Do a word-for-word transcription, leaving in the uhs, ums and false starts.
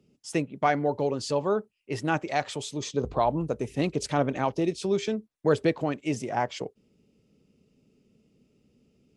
think buy more gold and silver is not the actual solution to the problem that they think. It's kind of an outdated solution, whereas Bitcoin is the actual.